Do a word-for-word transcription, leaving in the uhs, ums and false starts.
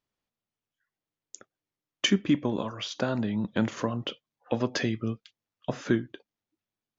Two people are standing in front of a table of food.